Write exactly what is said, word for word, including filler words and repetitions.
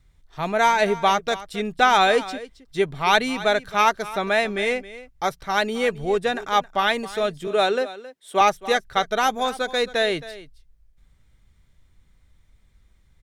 हमरा एहि बातक चिन्ता अछि जे भारी बरखाक समयमे स्थानीय भोजन आ पानिसँ जुड़ल स्वास्थ्यक खतरा भऽ सकैत अछि।